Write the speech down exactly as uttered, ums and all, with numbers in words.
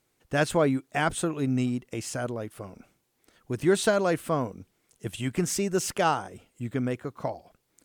That's why you absolutely need a satellite phone. With your satellite phone, if you can see the sky, you can make a call.